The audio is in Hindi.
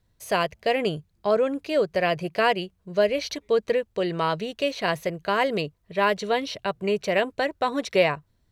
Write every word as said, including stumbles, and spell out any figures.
सातकर्णी और उनके उत्तराधिकारी वशिष्ठ पुत्र पुलमावी के शासनकाल में राजवंश अपने चरम पर पहुँच गया।